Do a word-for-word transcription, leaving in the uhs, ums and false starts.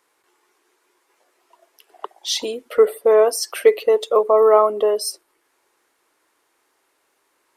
She prefers cricket over rounders.